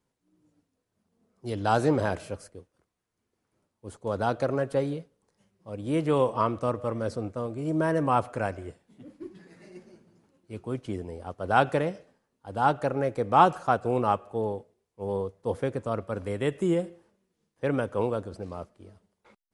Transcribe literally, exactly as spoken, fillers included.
ये लाजिम है हर शख्स के ऊपर, उसको अदा करना चाहिए। और ये जो आमतौर पर मैं सुनता हूँ कि मैंने माफ़ करा दिया, ये कोई चीज़ नहीं। आप अदा करें, अदा करने के बाद खातून आपको वो तोहफे के तौर पर दे देती है, फिर मैं कहूँगा कि उसने माफ़ किया।